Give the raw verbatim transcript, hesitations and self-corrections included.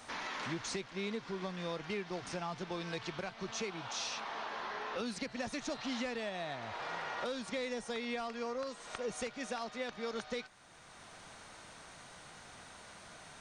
Yüksekliğini kullanıyor bir doksan altı boyundaki Brakočević. Özge plase çok iyi yere. Özge ile sayıyı alıyoruz. sekiz altı yapıyoruz. Tek